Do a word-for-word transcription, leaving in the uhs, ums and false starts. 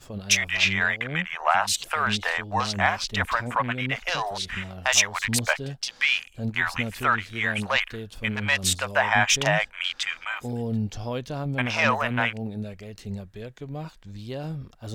Judiciary Committee last Thursday was as different from Anita Hills as you would expect it to be, nearly thirty years later, in the midst of the hashtag MeToo movement. Und heute haben wir eine Wanderung in der Geltinger Birk gemacht. Wir, also